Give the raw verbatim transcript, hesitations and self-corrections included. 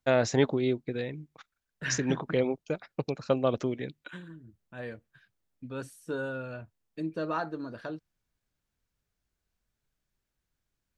اساميكوا ايه وكده يعني، سنكوا كام وبتاع ودخلنا على طول يعني. ايوه. بس آه، انت بعد ما دخلت